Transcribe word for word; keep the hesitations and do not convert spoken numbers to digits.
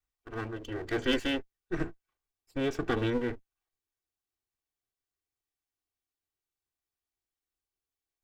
Perdón, me equivoqué. Sí, sí. Sí, eso también de